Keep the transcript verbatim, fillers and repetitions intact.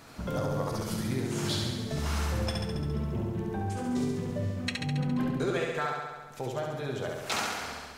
Nou, wacht even hier. Eureka! Volgens mij moet dit er zijn.